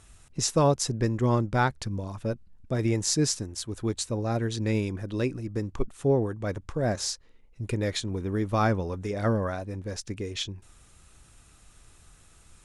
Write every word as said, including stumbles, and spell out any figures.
His thoughts had been drawn back to Moffat by the insistence with which the latter's name had lately been put forward by the press in connection with the revival of the Ararat investigation.